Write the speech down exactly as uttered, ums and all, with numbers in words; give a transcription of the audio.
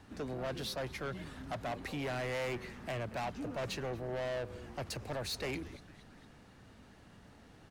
to the legislature about P I A and about the budget overall uh, to put our state